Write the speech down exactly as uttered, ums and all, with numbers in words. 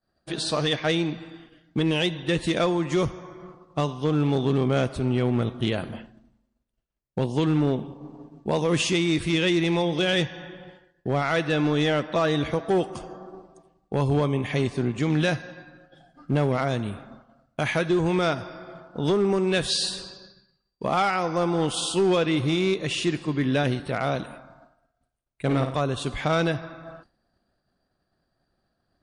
في الصحيحين من عدة أوجه. الظلم ظلمات يوم القيامة، والظلم وضع الشيء في غير موضعه وعدم إعطاء الحقوق، وهو من حيث الجملة نوعان: أحدهما ظلم النفس، وأعظم صوره الشرك بالله تعالى، كما قال سبحانه: